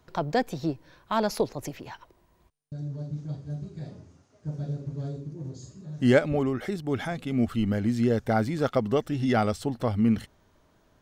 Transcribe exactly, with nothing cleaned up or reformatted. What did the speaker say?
قبضته على السلطة فيها. يأمل الحزب الحاكم في ماليزيا تعزيز قبضته على السلطة من